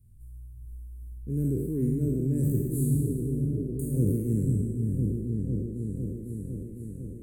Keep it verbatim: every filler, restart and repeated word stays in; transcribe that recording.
And number three, know the methods of the enemy.